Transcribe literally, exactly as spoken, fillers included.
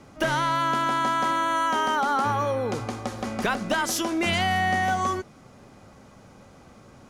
Когда шумел